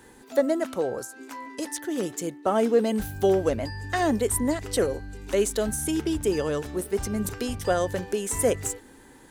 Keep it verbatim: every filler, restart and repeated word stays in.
Feminopause. It's created by women for women, and it's natural, based on C B D oil with vitamins B twelve and B six.